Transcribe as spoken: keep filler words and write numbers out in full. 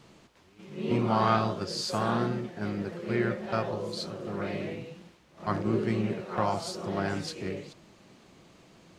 Meanwhile, the sun and the clear pebbles of the rain are moving across the landscape.